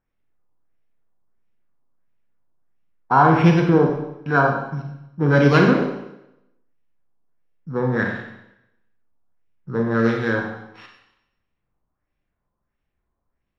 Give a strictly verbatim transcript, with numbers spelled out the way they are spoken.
Ah, ¿es ese que la de Garibaldi? Venga, venga, venga.